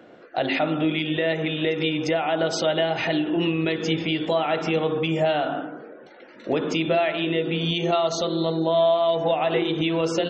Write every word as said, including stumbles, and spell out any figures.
الحمد لله الذي جعل صلاح الأمة في طاعة ربها واتباع نبيها صلى الله عليه وسلم